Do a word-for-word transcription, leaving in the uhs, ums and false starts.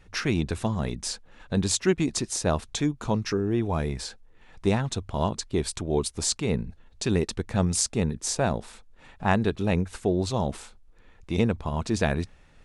tree divides and distributes itself two contrary ways. The outer part gives towards the skin till it becomes skin itself, and at length falls off. The inner part is added